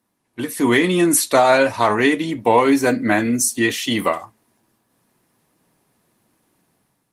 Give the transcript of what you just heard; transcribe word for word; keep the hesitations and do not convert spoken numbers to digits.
Lithuanian-style Haredi boys and men's yeshiva.